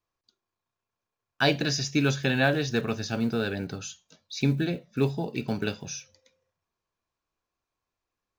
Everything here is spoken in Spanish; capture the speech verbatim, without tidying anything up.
Hay tres estilos generales de procesamiento de eventos: simple, flujo y complejos.